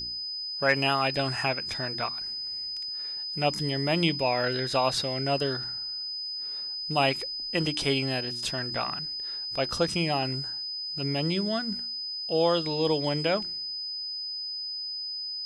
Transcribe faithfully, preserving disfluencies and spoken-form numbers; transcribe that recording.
Right now I don't have it turned on. And up in your menu bar there's also another mic indicating that it's turned on. By clicking on the menu one or the little window,